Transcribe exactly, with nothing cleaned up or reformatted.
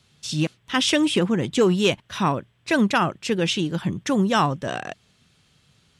及他升学或者就业考证照，这个是一个很重要的